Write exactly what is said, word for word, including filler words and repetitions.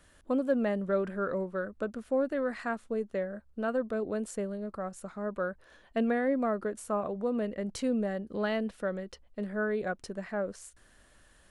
One of the men rowed her over, but before they were halfway there, another boat went sailing across the harbour, and Mary Margaret saw a woman and two men land from it and hurry up to the house.